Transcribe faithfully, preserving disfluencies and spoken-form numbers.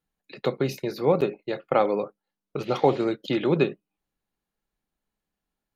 Літописні зводи, як правило, знаходили ті люди,